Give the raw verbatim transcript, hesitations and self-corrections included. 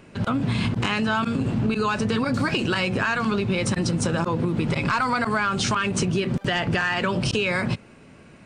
them, and um, we go out to dinner. We're great. Like, I don't really pay attention to the whole groupie thing. I don't run around trying to get that guy. I don't care.